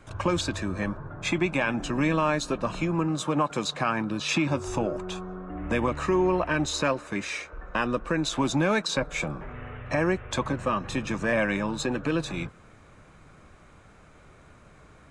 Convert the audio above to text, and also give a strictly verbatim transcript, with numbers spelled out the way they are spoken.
Closer to him, she began to realize that the humans were not as kind as she had thought. They were cruel and selfish, and the prince was no exception. Eric took advantage of Ariel's inability